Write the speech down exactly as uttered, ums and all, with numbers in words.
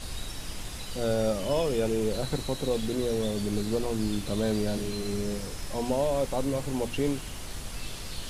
اه آه، يعني اخر فترة الدنيا بالنسبة لهم تمام يعني. هم اه اتعادلوا اخر ماتشين،